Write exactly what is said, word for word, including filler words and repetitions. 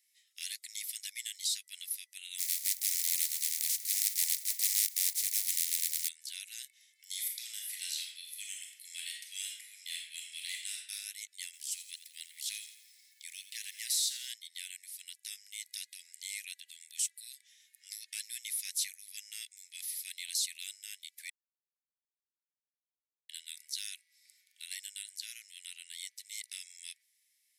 Araky ny fandamina ny sapana fahapalalana anjara ny fotoana ary ny amin'izao atoandro izao ireo mpiara-miasa ny niara niofana taminy tato amin'ny Radio Don Bosco no aneho ny fahatsiarovana momba fifaneraserana ny toerana anjara. Lalaina anjara no anarana entiny amin'ny